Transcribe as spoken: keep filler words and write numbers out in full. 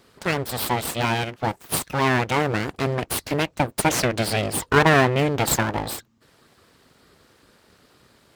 sometimes associated with scleroderma and mixed connective tissue disease, autoimmune disorders.